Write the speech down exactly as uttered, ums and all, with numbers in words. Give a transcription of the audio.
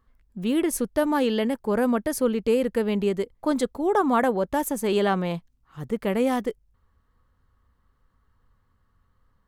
வீடு சுத்தமா இல்லன்னு குறை மட்டும் சொல்லிட்டே இருக்க வேண்டியது. கொஞ்சம் கூட மாட ஒத்தாசை செய்யலாமே, அது கிடையாது.